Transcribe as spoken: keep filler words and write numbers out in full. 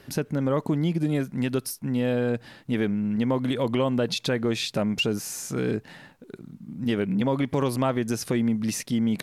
setnym roku nigdy nie, nie, doc- nie, nie wiem, nie mogli oglądać czegoś tam przez, nie wiem, nie mogli porozmawiać ze swoimi bliskimi,